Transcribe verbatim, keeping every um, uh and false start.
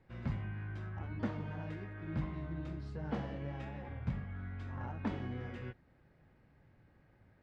I know how you feel inside. I, I feel it.